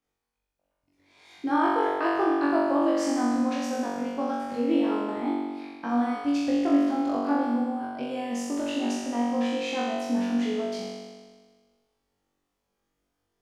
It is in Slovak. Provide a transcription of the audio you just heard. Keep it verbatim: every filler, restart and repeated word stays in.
No ako, ako, akokoľvek sa nám to môže zdať na prvý pohľad triviálne, ale byť prítomný v tomto okamihu je skutočne asi najdôležitejšia vec v našom živote.